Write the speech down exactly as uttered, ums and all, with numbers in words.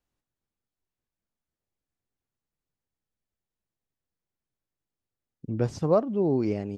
بس برضو يعني